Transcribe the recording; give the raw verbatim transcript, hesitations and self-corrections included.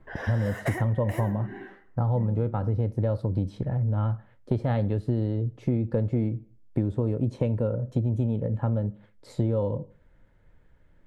他们的持仓状况嘛，然后我们就会把这些资料收集起来。那接下来你就是去根据，比如说有一千个基金经理人，他们持有